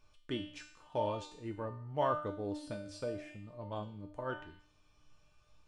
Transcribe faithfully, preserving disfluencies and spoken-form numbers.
speech caused a remarkable sensation among the party.